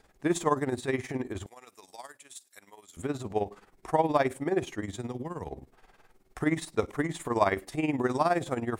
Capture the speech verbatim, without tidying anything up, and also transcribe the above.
This organization is one of the largest and most visible pro-life ministries in the world. Priest, the Priest for Life team relies on your